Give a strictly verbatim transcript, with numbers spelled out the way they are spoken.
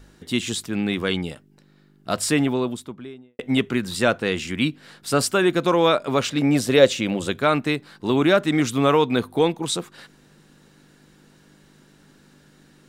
Отечественной войне. Оценивало выступление непредвзятое жюри, в составе которого вошли незрячие музыканты, лауреаты международных конкурсов,